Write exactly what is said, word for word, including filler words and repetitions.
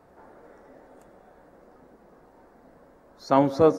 संसद